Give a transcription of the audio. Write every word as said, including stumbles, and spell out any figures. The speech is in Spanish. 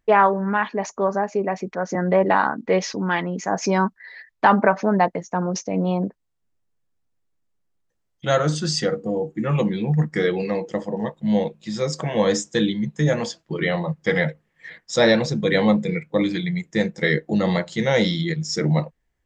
que aún más las cosas y la situación de la deshumanización tan profunda que estamos teniendo. Claro, eso es cierto, opino lo mismo porque de una u otra forma, como quizás como este límite ya no se podría mantener. O sea, ya no se podría mantener cuál es el límite entre una máquina y el ser humano.